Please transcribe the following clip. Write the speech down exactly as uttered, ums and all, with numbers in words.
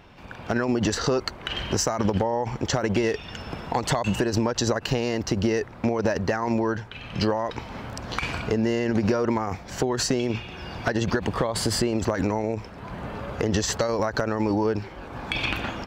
I normally just hook the side of the ball and try to get on top of it as much as I can to get more of that downward drop. And then we go to my four seam. I just grip across the seams like normal and just throw it like I normally would.